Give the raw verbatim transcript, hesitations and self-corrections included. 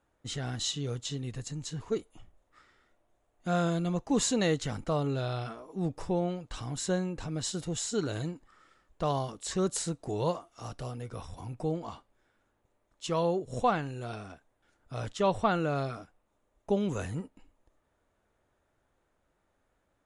一下《西游记》里的真智慧。呃，那么故事呢，讲到了悟空、唐僧他们师徒四人到车迟国啊，到那个皇宫啊，交换了呃交换了公文。